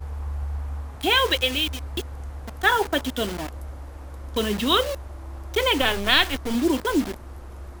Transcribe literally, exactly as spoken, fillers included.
hewɓe e leydi ndi taw paccitonmo kono joni Sénégal naaɓe ko mburu tan du